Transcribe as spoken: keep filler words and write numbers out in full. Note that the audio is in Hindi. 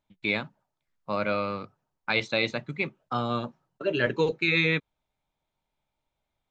किया। और अ, आहिस्ता आहिस्ता, क्योंकि अ, अगर लड़कों के